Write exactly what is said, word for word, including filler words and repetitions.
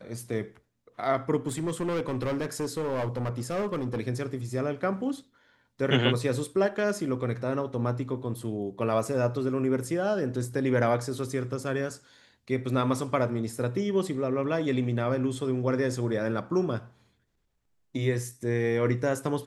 este, ah, propusimos uno de control de acceso automatizado con inteligencia artificial al campus. Te Ujú. reconocía sus placas y lo conectaba en automático con su, con la base de datos de la universidad. Entonces te liberaba acceso a ciertas áreas que pues nada más son para administrativos y bla, bla, bla, y eliminaba el uso de un guardia de seguridad en la pluma. Y este, ahorita estamos